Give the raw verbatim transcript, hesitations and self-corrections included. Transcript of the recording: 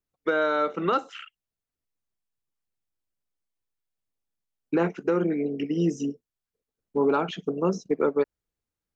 ب- في النصر. لعب في الدوري الإنجليزي وما بيلعبش في النصر، يبقى